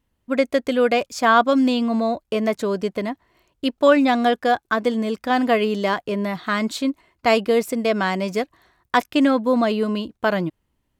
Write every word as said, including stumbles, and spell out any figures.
പിടുത്തത്തിലൂടെ ശാപം നീങ്ങുമോ എന്ന ചോദ്യത്തിന്, ഇപ്പോൾ ഞങ്ങൾക്ക് അതിൽ നിൽക്കാൻ കഴിയില്ല എന്ന് ഹാൻഷിൻ ടൈഗേഴ്സിന്റെ മാനേജർ അക്കിനോബു മയൂമി പറഞ്ഞു.